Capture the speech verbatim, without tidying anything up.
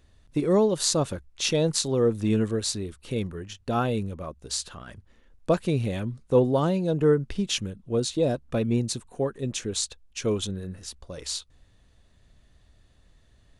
The Earl of Suffolk, Chancellor of the University of Cambridge, dying about this time, Buckingham, though lying under impeachment, was yet, by means of court interest, chosen in his place.